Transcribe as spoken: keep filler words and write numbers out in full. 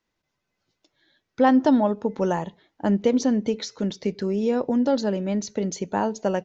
Planta molt popular, en temps antics constituïa un dels aliments principals de la